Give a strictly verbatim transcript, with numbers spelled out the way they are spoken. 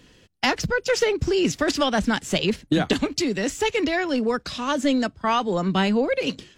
Experts are saying, please, first of all, that's not safe. Yeah. Don't do this. Secondarily, we're causing the problem by hoarding.